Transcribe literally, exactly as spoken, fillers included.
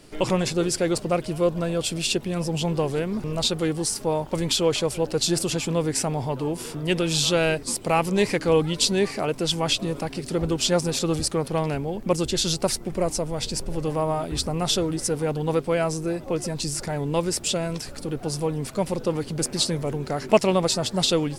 ochrony środowiska i gospodarki wodnej i oczywiście pieniądzom rządowym. Nasze województwo powiększyło się o flotę trzydziestu sześciu nowych samochodów. Nie dość, że sprawnych, ekologicznych, ale też właśnie takie, które będą przyjazne środowisku naturalnemu. Bardzo cieszę, że ta współpraca właśnie spowodowała, iż na nasze ulice wyjadą nowe pojazdy. Policjanci zyskają nowy sprzęt, który pozwoli im w komfortowych i bezpiecznych warunkach patrolować nasze ulice.